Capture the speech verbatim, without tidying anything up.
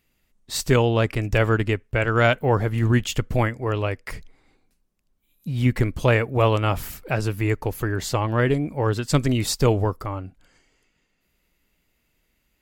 still like endeavor to get better at, or have you reached a point where like you can play it well enough as a vehicle for your songwriting, or is it something you still work on?